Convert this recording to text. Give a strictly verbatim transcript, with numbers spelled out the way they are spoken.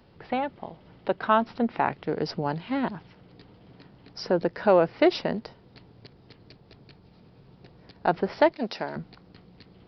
Example, the constant factor is one half. So the coefficient of the second term